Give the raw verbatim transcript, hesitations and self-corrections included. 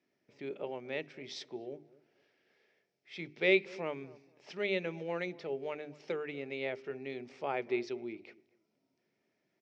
through elementary school. She baked from three in the morning till one thirty in the afternoon, five days a week.